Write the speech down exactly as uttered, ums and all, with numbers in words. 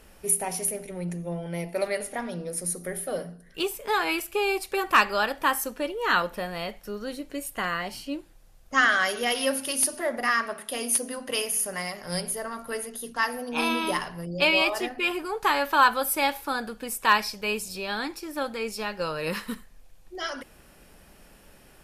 Pistache é sempre muito bom, né? Pelo menos pra mim, eu sou super fã. Isso, não, é isso que eu ia te perguntar. Agora tá super em alta, né? Tudo de pistache. Tá, e aí eu fiquei super brava, porque aí subiu o preço, né? Antes era uma coisa que quase ninguém ligava. E eu ia te agora... perguntar, eu ia falar, você é fã do pistache desde antes ou desde agora? Não,